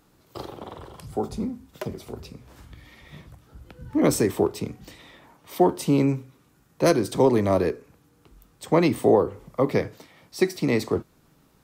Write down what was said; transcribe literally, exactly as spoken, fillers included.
fourteen? I think it's fourteen. I'm going to say fourteen. fourteen, that is totally not it. twenty-four. Okay, sixteen a squared.